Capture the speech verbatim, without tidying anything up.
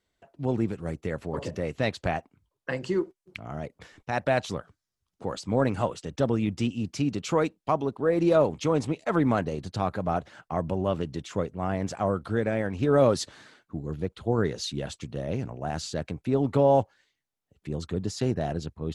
we'll leave it right there for okay. today. Thanks, Pat. Thank you. All right. Pat Batchelor, of course, morning host at W D E T Detroit Public Radio, joins me every Monday to talk about our beloved Detroit Lions, our gridiron heroes who were victorious yesterday in a last-second field goal. It feels good to say that as opposed